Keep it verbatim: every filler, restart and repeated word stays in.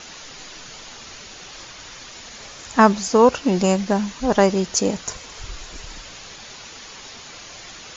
обзор лего раритет